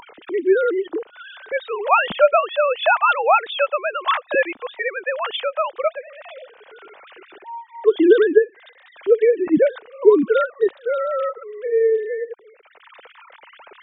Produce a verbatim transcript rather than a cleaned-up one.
Posiblemente lo que decidirás contrarrestarme.